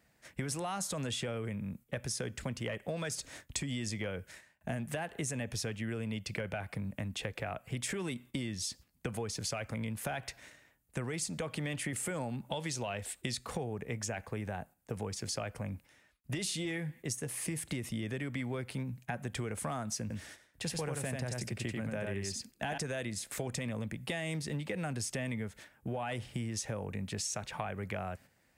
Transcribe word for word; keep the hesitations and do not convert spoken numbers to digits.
He was last on the show in episode twenty-eight, almost two years ago. And that is an episode you really need to go back and, and check out. He truly is the voice of cycling. In fact, the recent documentary film of his life is called exactly that, The Voice of Cycling. This year is the fiftieth year that he'll be working at the Tour de France. And just, just what, what a fantastic, fantastic achievement, achievement that is. is. Add to that his fourteen Olympic Games, and you get an understanding of why he is held in just such high regard.